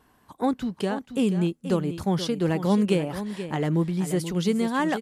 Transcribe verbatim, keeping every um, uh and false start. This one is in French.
en tout cas, est né dans les tranchées de la Grande Guerre. À la mobilisation générale,